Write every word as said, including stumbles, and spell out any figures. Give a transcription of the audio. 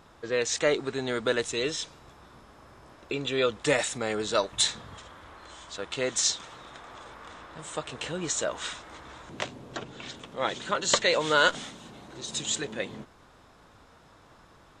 They escape within their abilities, injury or death may result. So kids, don't fucking kill yourself. Right, you can't just skate on that, it's too slippy.